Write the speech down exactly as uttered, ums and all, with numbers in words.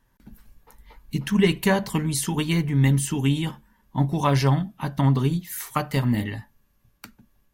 Et tous les quatre lui souriaient du même sourire, encourageant, attendri, fraternel.